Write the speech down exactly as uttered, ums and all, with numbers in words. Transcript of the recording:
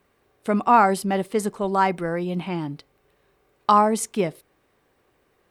from R's metaphysical library in hand. R's gift.